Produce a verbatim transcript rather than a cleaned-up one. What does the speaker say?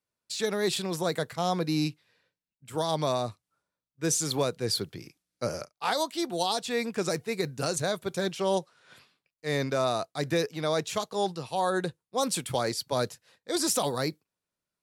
Generation was like a comedy drama, this is what this would be. Uh, I will keep watching because I think it does have potential. And uh, I did, you know, I chuckled hard once or twice, but it was just all right.